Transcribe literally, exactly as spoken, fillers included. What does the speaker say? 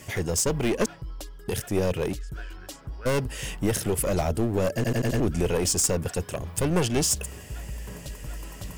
حدى صبري اختيار رئيس يخلف العدو الألود للرئيس السابق ترامب. فالمجلس